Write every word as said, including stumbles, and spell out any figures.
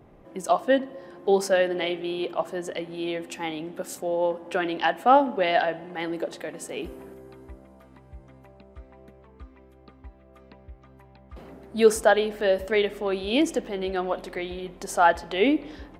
is offered. Also, the Navy offers a year of training before joining A D F A, where I mainly got to go to sea. You'll study for three to four years, depending on what degree you decide to do.